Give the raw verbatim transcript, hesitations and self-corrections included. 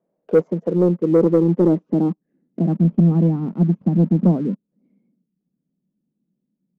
che essenzialmente il loro vero interesse era, era continuare a, ad estrarre petrolio.